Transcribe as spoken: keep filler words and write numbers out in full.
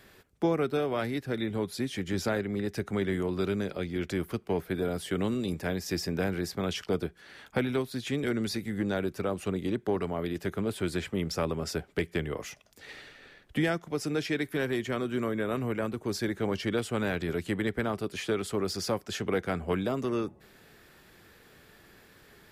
Bu arada Vahit Halilhodzic, Cezayir milli takımıyla yollarını ayırdığı Futbol Federasyonu'nun internet sitesinden resmen açıkladı. Halilhodzic'in önümüzdeki günlerde Trabzon'a gelip Bordo Mavili takımla sözleşme imzalaması bekleniyor. Dünya Kupası'nda çeyrek final heyecanı dün oynanan Hollanda-Costa Rica maçıyla sona erdi. Rakibini penaltı atışları sonrası saf dışı bırakan Hollandalı